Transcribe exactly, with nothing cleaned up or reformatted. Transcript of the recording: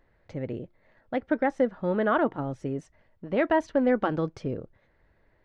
activity. Like Progressive home and auto policies, they're best when they're bundled too.